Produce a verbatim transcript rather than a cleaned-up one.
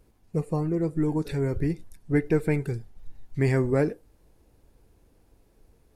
The founder of logotherapy, Viktor Frankl, may have well